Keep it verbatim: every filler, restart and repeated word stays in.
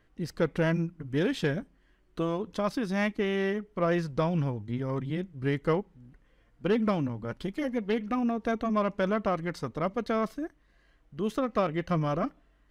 इसका trend bearish है तो चांसेस हैं कि प्राइस डाउन होगी और ये ब्रेकआउट ब्रेक डाउन होगा। ठीक है, अगर ब्रेक डाउन होता है तो हमारा पहला टारगेट सत्रह पचास है, दूसरा टारगेट हमारा